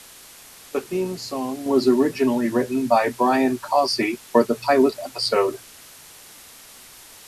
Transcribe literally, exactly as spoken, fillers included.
The theme song was originally written by Brian Causey for the pilot episode.